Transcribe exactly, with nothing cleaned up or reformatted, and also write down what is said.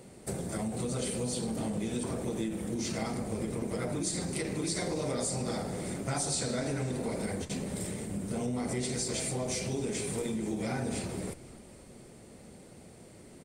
Estavam todas as forças estavam unidas para poder buscar, para poder procurar. Por isso que, por isso que a colaboração da, da sociedade era muito importante. Então, uma vez que essas fotos todas forem divulgadas,